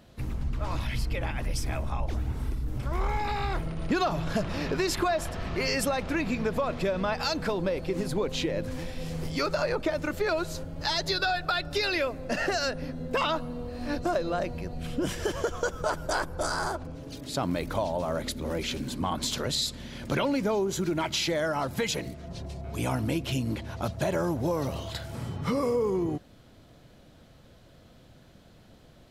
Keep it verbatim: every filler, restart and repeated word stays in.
Oh, let's get out of this hellhole. You know, this quest is like drinking the vodka my uncle make in his woodshed. You know you can't refuse, and you know it might kill you. Huh? I like it. Some may call our explorations monstrous, but only those who do not share our vision. We are making a better world.